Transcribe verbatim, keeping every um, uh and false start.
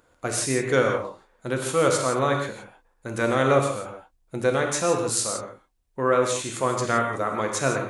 I see a girl, and at first I like her, and then I love her, and then I tell her so, or else she finds it out without my telling.